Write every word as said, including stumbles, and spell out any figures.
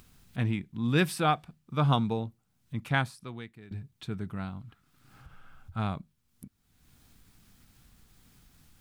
and he lifts up the humble and casts the wicked to the ground. Uh,